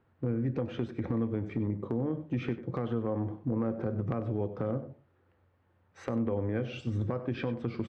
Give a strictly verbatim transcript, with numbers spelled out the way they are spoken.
Witam wszystkich na nowym filmiku. Dzisiaj pokażę Wam monetę dwa złote Sandomierz z dwa tysiące szóstego